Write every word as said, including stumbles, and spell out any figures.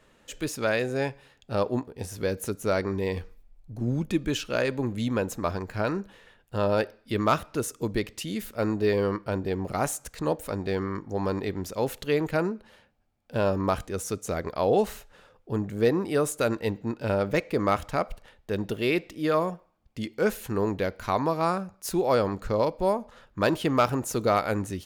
Beispielsweise, äh, um, es wäre jetzt sozusagen eine gute Beschreibung, wie man es machen kann. Äh, ihr macht das Objektiv an dem, an dem Rastknopf, an dem, wo man eben es aufdrehen kann, äh, macht ihr es sozusagen auf. Und wenn ihr es dann ent, äh, weggemacht habt, dann dreht ihr die Öffnung der Kamera zu eurem Körper. Manche machen es sogar an sich